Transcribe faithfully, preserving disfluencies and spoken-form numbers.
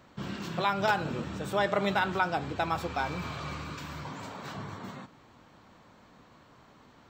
pelanggan, sesuai permintaan pelanggan kita masukkan.